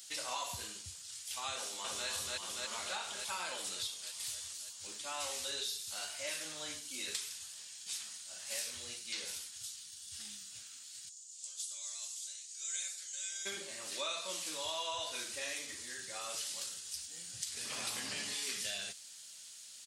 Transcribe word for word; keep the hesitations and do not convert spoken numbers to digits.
I often title my message. I got to title this one. We titled this A Heavenly Gift. A Heavenly Gift. I want to start off saying good afternoon and welcome to all who came to hear God's Word. Good afternoon to you, Doug.